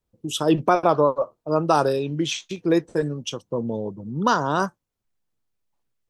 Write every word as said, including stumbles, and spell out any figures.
tu hai imparato ad andare in bicicletta in un certo modo, ma